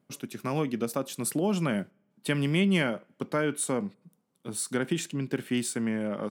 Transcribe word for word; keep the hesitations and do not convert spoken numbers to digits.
что технологии достаточно сложные, тем не менее пытаются с графическими интерфейсами,